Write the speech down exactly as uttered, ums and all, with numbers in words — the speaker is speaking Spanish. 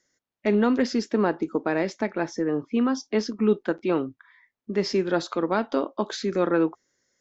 El nombre sistemático para esta clase de enzimas es glutatión deshidroascorbato oxidorreductasa.